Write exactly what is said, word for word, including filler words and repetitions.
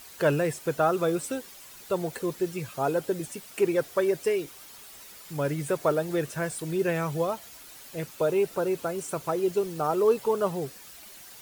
कल्ह इस्पताल वयुसि त मूंखे उते जी हालत ॾिसी किरियत पई अचे। मरीज़ पलंग विर्छाए सुम्ही रहिया हुआ ऐं परे-परे ताईं सफ़ाईअ जो नालो ई कोन हो।